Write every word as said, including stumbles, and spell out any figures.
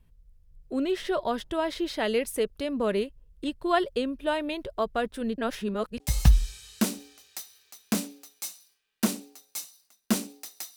ঊনিশশো অষ্টআশি সালের সেপ্টেম্বরে ইক্যুয়াল এমপ্লয়মেন্ট অপরচুনিটি